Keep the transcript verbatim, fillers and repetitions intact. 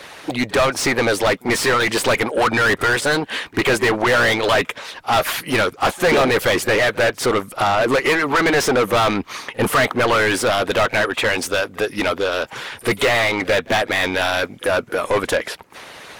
you don't see them as like necessarily just like an ordinary person because they're wearing like a, you know, a thing on their face. They have that sort of uh, like reminiscent of um, in Frank Miller's uh, The Dark Knight Returns, the, the you know the the gang that Batman uh, uh, overtakes.